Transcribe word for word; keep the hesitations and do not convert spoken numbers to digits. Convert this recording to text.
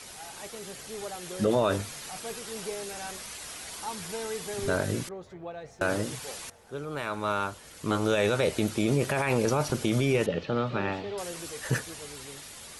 Đúng rồi. Đấy. Đấy. Cứ lúc nào mà mà người có vẻ tím tím thì các anh lại rót cho tí bia để cho nó hòa.